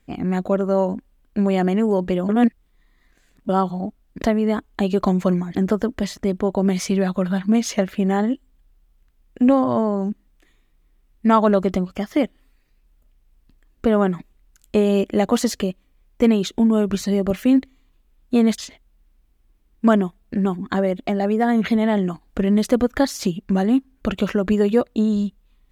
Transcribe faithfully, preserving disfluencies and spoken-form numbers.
eh, me acuerdo muy a menudo, pero no lo hago. Esta vida hay que conformar. Entonces, pues de poco me sirve acordarme si al final no, no hago lo que tengo que hacer. Pero bueno, eh, la cosa es que tenéis un nuevo episodio por fin. Y en este... Bueno, no, a ver, en la vida en general no. Pero en este podcast sí, ¿vale? Porque os lo pido yo y